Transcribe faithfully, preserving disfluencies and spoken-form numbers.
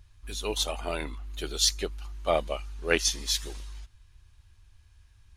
is also home to the Skip Barber Racing School.